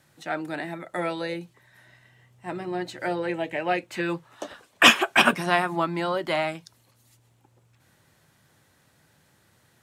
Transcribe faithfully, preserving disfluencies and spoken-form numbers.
I'm going to have early, have my lunch early like I like to, because I have one meal a day.